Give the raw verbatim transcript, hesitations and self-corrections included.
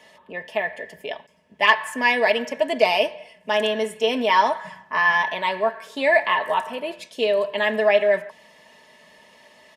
your character to feel. That's my writing tip of the day. My name is Danielle, uh, and I work here at Wattpad H Q, and I'm the writer of